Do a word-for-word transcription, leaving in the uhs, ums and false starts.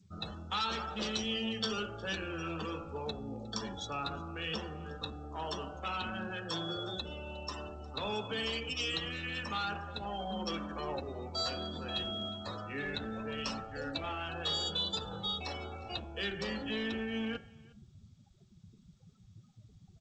I keep the telephone beside me all the time, hoping you might want to call and say you changed your mind. If you do,